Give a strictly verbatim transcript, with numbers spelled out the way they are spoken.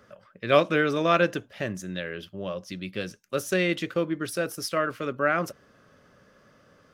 It all there's a lot of depends in there as well too, because let's say Jacoby Brissett's the starter for the Browns.